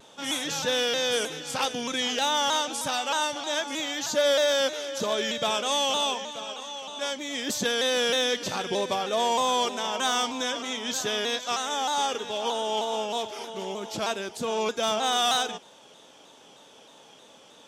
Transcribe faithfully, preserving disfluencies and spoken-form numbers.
میشه صبوریم سرم نمیشه جایی برام نمیشه کرب و بلا نرم نمیشه ارباب نوکر تو در